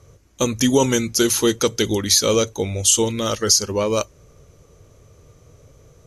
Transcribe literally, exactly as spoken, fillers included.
Antiguamente fue categorizada como zona reservada.